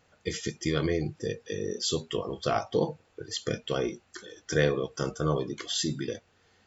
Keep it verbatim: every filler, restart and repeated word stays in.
effettivamente eh, sottovalutato rispetto ai tre virgola ottantanove euro di possibile